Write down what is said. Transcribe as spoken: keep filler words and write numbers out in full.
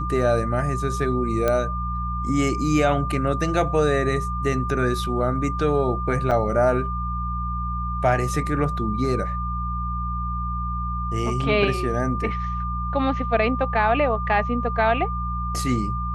además eso es seguridad. Y, y aunque no tenga poderes dentro de su ámbito pues laboral, parece que los tuviera. Es Ok, es impresionante. como si fuera intocable o casi intocable. Sí.